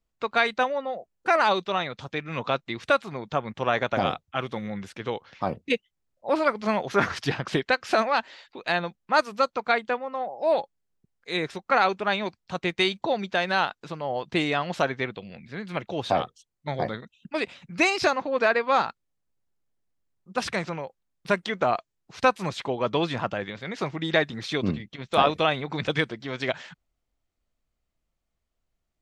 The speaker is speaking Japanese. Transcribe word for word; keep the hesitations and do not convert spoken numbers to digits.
と書いたものからアウトラインを立てるのかっていうふたつの多分捉え方があると思うんですけど、はい、でおそらくそのおそらくじゃなくて、たくさんはあのまずざっと書いたものを、えー、そこからアウトラインを立てていこうみたいなその提案をされてると思うんですよね。つまり後者の方で、はいはい、もし前者の方であれば、確かにそのさっき言ったふたつの思考が同時に働いてるんですよね。そのフリーライティングしようという気持ちと、うん、アウトラインよく見立てようという気持ちが